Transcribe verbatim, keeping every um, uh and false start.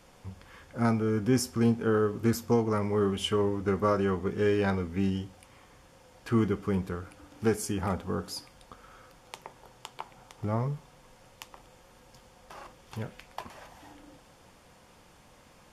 And uh, this printer, this program will show the value of A and B to the printer. Let's see how it works. Run. Yeah.